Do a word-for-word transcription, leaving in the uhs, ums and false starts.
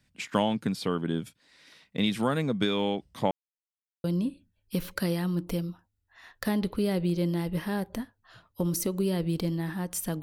strong conservative, and he's running a bill called Oni efuka ya mutema kandi kuyabire nabi hata omusyo guyabire na hatisa